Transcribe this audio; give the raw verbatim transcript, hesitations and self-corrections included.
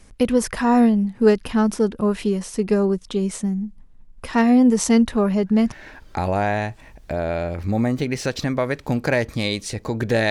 It was Chiron who had counseled Orpheus to go with Jason. Chiron the centaur had met. Ale uh, v momentě, kdy se začneme bavit konkrétnějc, jako kde